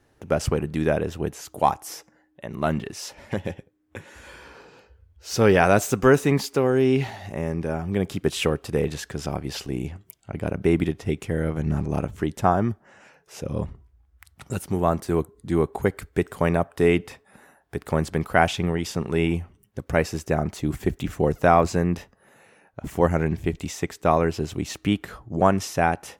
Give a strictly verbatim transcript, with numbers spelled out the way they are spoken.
the best way to do that is with squats and lunges. So yeah, that's the birthing story, and uh, I'm going to keep it short today just because obviously I got a baby to take care of and not a lot of free time. So let's move on to a, do a quick Bitcoin update. Bitcoin's been crashing recently. The price is down to fifty-four thousand four hundred fifty-six dollars as we speak. One sat